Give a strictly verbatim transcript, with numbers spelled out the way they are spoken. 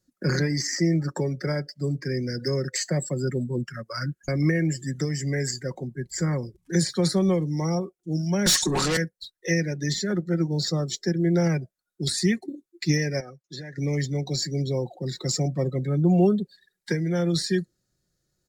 rescinde contrato de um treinador que está a fazer um bom trabalho a menos de dois meses da competição. Em situação normal, o mais correto era deixar o Pedro Gonçalves terminar o ciclo, que era, já que nós não conseguimos a qualificação para o Campeonato do Mundo, terminar o ciclo